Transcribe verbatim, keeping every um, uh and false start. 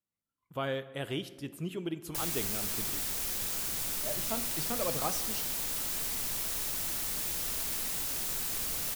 Weil er regt jetzt nicht unbedingt zum Andenken an, finde ich. Ja, ich fand, ich fand aber drastisch...